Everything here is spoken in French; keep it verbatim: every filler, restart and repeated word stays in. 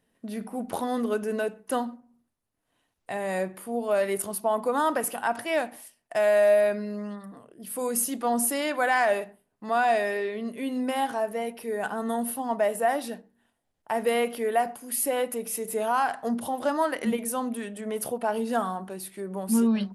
Du coup, prendre de notre temps euh, pour euh, les transports en commun, parce qu'après, euh, euh, il faut aussi penser, voilà, euh, moi, euh, une, une mère avec euh, un enfant en bas âge, avec euh, la poussette, et cetera. On prend vraiment l- l'exemple du, du métro parisien, hein, parce que bon, Oui, c'est oui.